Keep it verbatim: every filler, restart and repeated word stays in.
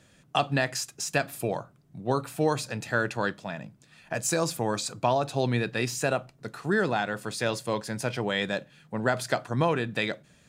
Up next, step four, workforce and territory planning. At Salesforce, Bala told me that they set up the career ladder for sales folks in such a way that when reps got promoted, they got